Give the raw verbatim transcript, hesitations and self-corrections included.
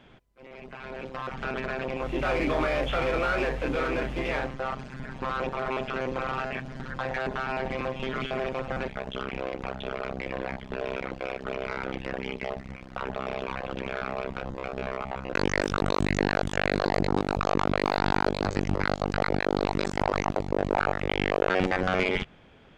Ti sai come Xavi Hernandez e Giovanni Siniestra? Ma ancora molto liberale, anche cantare che non si riusciano a incontrare stagioni, faccio la fine dell'ex per quelle anni servite, tanto mi sono messo di nuovo in per quello della famiglia. Sono di grazie, non ho dovuto come mai, ma si sembra contare una bellissima cosa, io non